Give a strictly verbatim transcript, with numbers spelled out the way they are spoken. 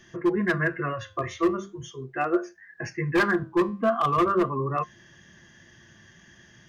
que puguin emetre les persones consultades es tindran en compte a l'hora de valorar